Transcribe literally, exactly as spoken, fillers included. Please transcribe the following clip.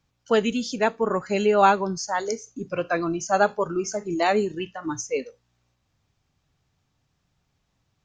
Fue dirigida por Rogelio A. González y protagonizada por Luis Aguilar y Rita Macedo.